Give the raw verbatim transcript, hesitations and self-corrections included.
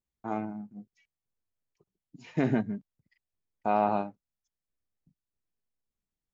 हाँ हाँ हाँ